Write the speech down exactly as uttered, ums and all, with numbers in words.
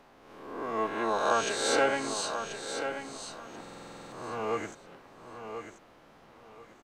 Project settings. Project settings.